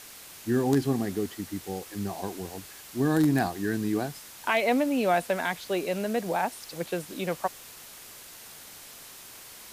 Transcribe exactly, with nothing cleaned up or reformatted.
You're always one of my go-to people in the art world. Where are you now? You're in the U S? I am in the U S. I'm actually in the Midwest, which is, you know, probably